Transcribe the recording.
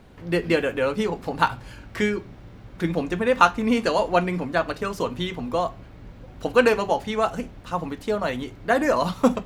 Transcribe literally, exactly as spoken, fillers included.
เดี๋ยวเดี๋ยวเดี๋ยวพี่ผมถามคือถึงผมจะไม่ได้พักที่นี่แต่ว่าวันหนึ่งผมอยากมาเที่ยวสวนพี่ผมก็ผมก็เดินมาบอกพี่ว่าเฮ้ยพาผมไปเที่ยวหน่อยอย่างงี้ได้ด้วยเหรอ